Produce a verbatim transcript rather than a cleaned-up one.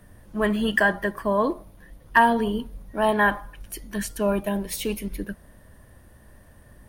When he got the call, Ali ran out the store down the street into the